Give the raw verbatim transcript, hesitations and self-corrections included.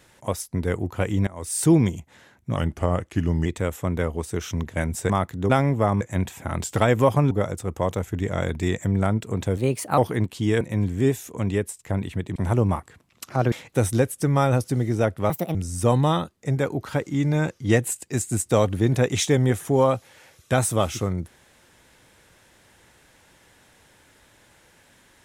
Osten der Ukraine aus Sumy, nur ein paar Kilometer von der russischen Grenze. Marc Lang war entfernt. Drei Wochen als Reporter für die A R D im Land unterwegs, auch in Kiew, in Lviv. Und jetzt kann ich mit ihm... Hallo Marc. Hallo. Das letzte Mal, hast du mir gesagt, warst du im Sommer in der Ukraine. Jetzt ist es dort Winter. Ich stelle mir vor, das war schon...